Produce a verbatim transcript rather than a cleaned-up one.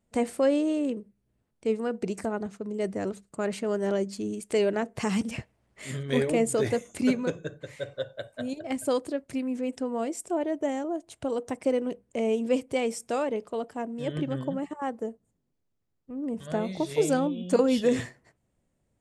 Até foi. Teve uma briga lá na família dela, agora chamando ela de estelionatária, porque Meu essa outra Deus. prima. E essa outra prima inventou uma história dela. Tipo, ela tá querendo é, inverter a história e colocar a minha prima como Uhum. errada. Hum, tá uma Mas, confusão doida. gente.